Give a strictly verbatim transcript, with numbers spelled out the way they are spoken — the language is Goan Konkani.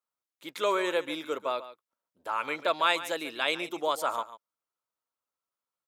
कितलो वेळ रे बील करपाक? धा मिण्टां मायज जालीं लायनींत उबो आसां हांव.